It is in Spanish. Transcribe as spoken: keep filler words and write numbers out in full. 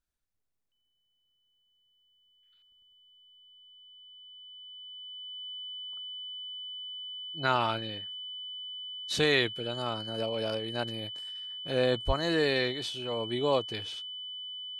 No, ni. Sí, pero no, no la voy a adivinar ni. Eh, ponele, qué sé yo, bigotes.